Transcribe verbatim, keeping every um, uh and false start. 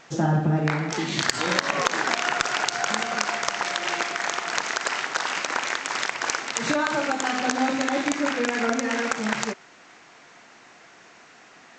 Star varianti. Еще раз